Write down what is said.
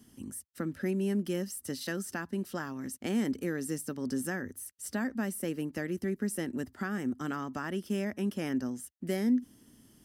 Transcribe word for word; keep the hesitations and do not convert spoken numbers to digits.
From premium gifts to show-stopping flowers and irresistible desserts, start by saving thirty-three percent with Prime on all body care and candles. Then